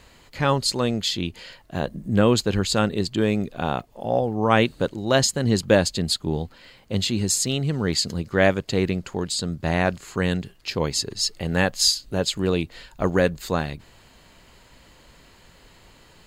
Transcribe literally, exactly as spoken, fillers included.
counseling. She uh, knows that her son is doing uh, all right, but less than his best in school. And she has seen him recently gravitating towards some bad friend choices. And that's that's really a red flag.